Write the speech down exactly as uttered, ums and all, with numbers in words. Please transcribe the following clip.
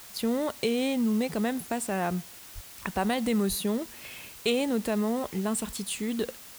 et nous met quand même face à, à pas mal d'émotions, et notamment l'incertitude